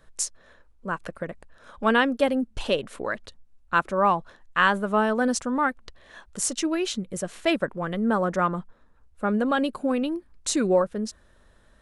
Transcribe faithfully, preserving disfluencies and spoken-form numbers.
laughed the critic, when I'm getting paid for it. After all, as the violinist remarked, the situation is a favorite one in melodrama, from the money coining to orphans.